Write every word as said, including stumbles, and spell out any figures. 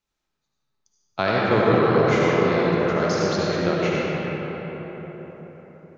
I echoed Roper shortly after Chrysler's introduction.